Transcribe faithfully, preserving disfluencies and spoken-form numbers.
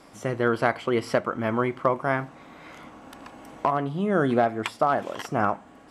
said there was actually a separate memory program. On here you have your stylus. Now,